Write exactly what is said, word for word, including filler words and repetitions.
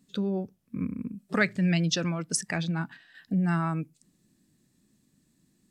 проектен менеджер, може да се каже, на, на